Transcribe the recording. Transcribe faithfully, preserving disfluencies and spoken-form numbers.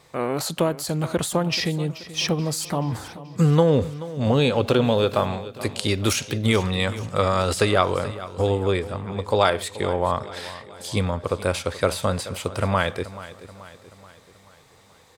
ситуація на Херсонщині, що в нас там? Ну, ми отримали там такі дуже підйомні е, заяви голови там Миколаївської ОВА Кіма про те, що херсонцям, що тримайтесь.